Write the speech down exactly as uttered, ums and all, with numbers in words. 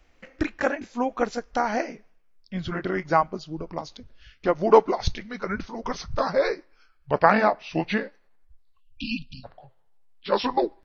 Electric current flow कर सकता है। इंसुलेटर एग्जांपल्स वुड और प्लास्टिक। क्या वुड और प्लास्टिक में करंट फ्लो कर सकता है? बताएं, आप सोचें आपको क्या सुनो।